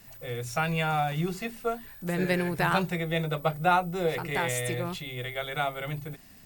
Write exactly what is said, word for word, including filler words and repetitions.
eh, Sania Youssef, benvenuta, cantante che viene da Baghdad e che ci regalerà veramente